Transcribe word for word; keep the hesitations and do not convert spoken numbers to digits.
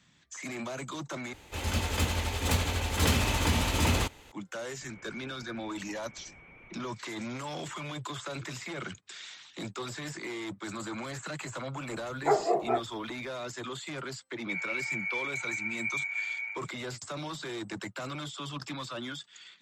Sin embargo, también dificultades en términos de movilidad, lo que no fue muy constante el cierre. Entonces, eh, pues nos demuestra que estamos vulnerables y nos obliga a hacer los cierres perimetrales en todos los establecimientos, porque ya estamos eh, detectando en estos últimos años